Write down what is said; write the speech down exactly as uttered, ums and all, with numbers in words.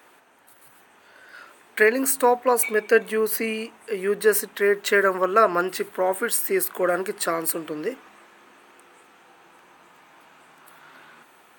Trailing stop loss method చూసి use చేసి trade చేయడం వల్ల మంచి ప్రాఫిట్స్ తీసుకోవడానికి ఛాన్స్ ఉంటుంది.